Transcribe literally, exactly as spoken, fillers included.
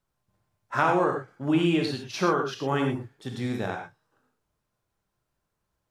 How are we as a church going to do that?